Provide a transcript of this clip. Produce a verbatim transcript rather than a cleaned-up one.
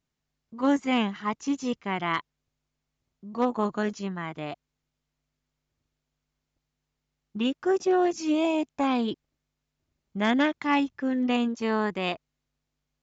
午前はちじから午後ごじまで。陸上自衛隊ななかい訓練場で